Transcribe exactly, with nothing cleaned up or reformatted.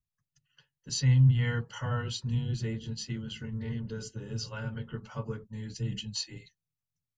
The same year Pars News Agency was renamed as the Islamic Republic News Agency.